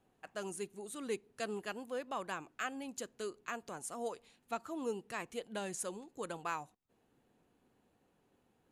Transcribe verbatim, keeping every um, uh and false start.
Hạ tầng dịch vụ du lịch cần gắn với bảo đảm an ninh trật tự, an toàn xã hội và không ngừng cải thiện đời sống của đồng bào.